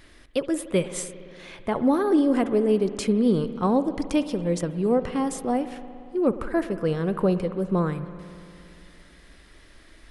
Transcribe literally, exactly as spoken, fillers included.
It was this, that while you had related to me all the particulars of your past life, you were perfectly unacquainted with mine.